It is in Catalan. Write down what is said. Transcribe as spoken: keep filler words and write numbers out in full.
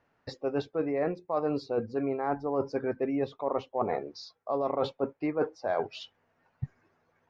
La resta d'expedients poden ser examinats a les secretaries corresponents, a les respectives seus.